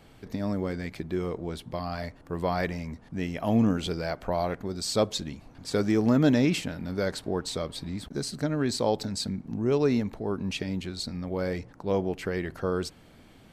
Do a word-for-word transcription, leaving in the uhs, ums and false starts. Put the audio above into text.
The only way they could do it was by providing the owners of that product with a subsidy. So the elimination of export subsidies, this is going to result in some really important changes in the way global trade occurs.